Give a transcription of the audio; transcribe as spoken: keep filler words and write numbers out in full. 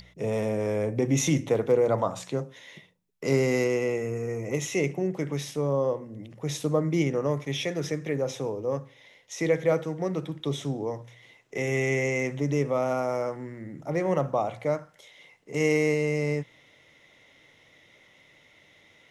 eh, babysitter, però era maschio. E, e sì, comunque questo, questo bambino, no, crescendo sempre da solo, si era creato un mondo tutto suo e vedeva, mm, aveva una barca e